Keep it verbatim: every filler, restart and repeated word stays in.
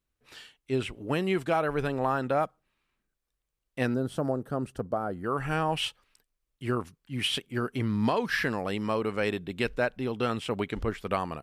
is when you've got everything lined up and then someone comes to buy your house, you're you, you're emotionally motivated to get that deal done so we can push the domino.